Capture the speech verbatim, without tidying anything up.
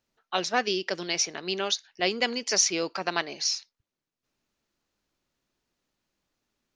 Els va dir que donessin a Minos la indemnització que demanés.